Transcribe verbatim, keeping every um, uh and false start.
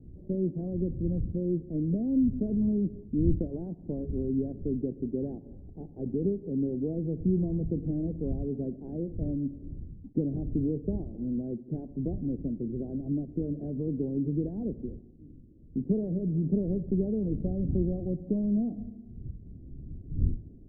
phase, how do I get to the next phase, and then suddenly you reach that last part where you actually get to get out. I, I did it, and there was a few moments of panic where I was like, I am going to have to wuss out and like tap the button or something because I'm, I'm not sure I'm ever going to get out of here. We put our heads, we put our heads together and we try and figure out what's going on.